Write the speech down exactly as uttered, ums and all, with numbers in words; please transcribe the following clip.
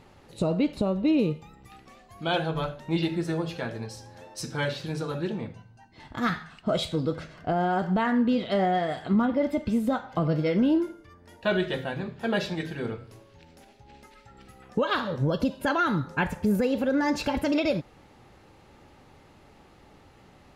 Tabii tabii. Merhaba, Nice Pizza'ya hoş geldiniz. Siparişlerinizi alabilir miyim? Ah, hoş bulduk. Ee, ben bir e, margarita pizza alabilir miyim? Tabii ki efendim. Hemen şimdi getiriyorum. Wow, vakit tamam. Artık pizzayı fırından çıkartabilirim.